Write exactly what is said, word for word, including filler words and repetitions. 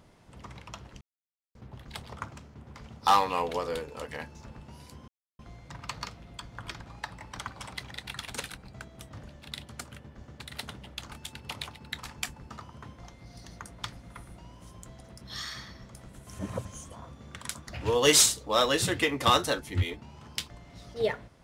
I don't know whether, okay. Well, at least, well, at least they're getting content from you. Yeah.